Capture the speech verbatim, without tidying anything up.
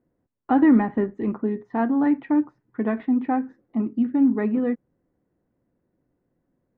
Other methods include satellite trucks, production trucks, and even regular